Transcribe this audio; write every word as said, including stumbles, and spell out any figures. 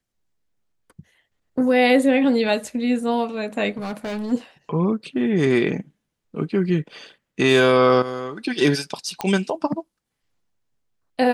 Ouais, c'est vrai qu'on y va tous les ans, en fait, avec ma famille. Ok. Ok, ok. Et, euh... ok, ok. Et vous êtes parti combien de temps, pardon?